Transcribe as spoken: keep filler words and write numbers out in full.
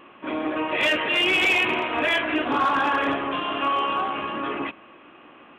It seems that you lie.